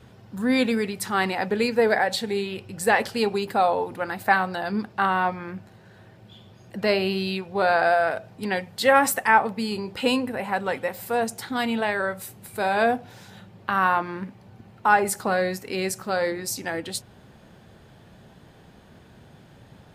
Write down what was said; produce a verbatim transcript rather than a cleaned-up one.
really, really tiny. I believe they were actually exactly a week old when I found them. Um, they were, you know, just out of being pink. They had like their first tiny layer of fur. Um, eyes closed, ears closed, you know, just